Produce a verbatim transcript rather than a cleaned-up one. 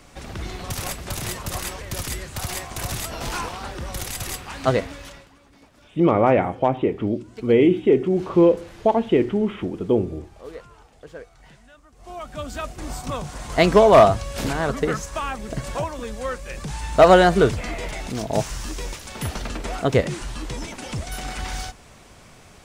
OK， 喜马拉雅花蟹蛛为蟹蛛科花蟹蛛属的动物。OK， 我下面。En kvar bara. Nej, vad trist. Vad var den slut? Ja. Okej. Okay.